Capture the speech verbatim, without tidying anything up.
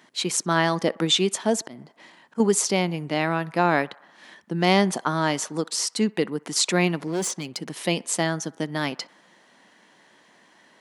She smiled at Brigitte's husband, who was standing there on guard. The man's eyes looked stupid with the strain of listening to the faint sounds of the night.